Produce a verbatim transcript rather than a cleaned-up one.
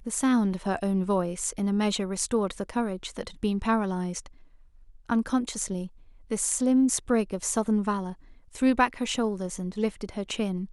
The sound of her own voice in a measure restored the courage that had been paralyzed. Unconsciously, this slim sprig of southern valor threw back her shoulders and lifted her chin,